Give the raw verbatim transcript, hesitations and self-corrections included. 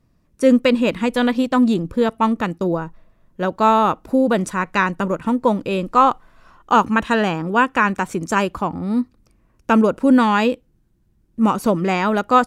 จึงเป็นเหตุให้เจ้าหน้าที่ต้องยิงเพื่อป้องกันตัวแล้วก็ผู้บัญชาการตำรวจฮ่องกงเองก็ออกมาแถลงว่าการตัดสินใจของตำรวจผู้น้อยเหมาะสมแล้วแล้วก็